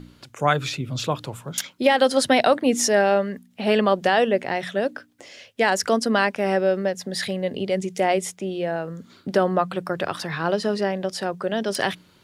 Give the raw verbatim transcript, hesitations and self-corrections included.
de privacy van slachtoffers? Ja, dat was mij ook niet uh, helemaal duidelijk eigenlijk. Ja, het kan te maken hebben met misschien een identiteit die uh, dan makkelijker te achterhalen zou zijn. Dat zou kunnen. Dat is eigenlijk